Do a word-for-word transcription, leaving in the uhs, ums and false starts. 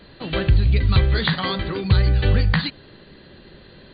Went to get my fresh on through my Richie.